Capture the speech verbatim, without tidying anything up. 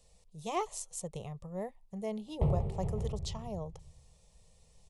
"Yes," said the emperor, and then he wept like a little child.